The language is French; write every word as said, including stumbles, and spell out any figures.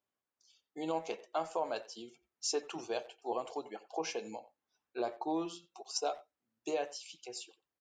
Une enquête informative s'est ouverte pour introduire prochainement la cause pour sa béatification.